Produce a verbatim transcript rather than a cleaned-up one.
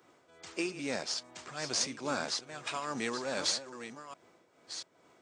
A B S, privacy glass, power mirror S.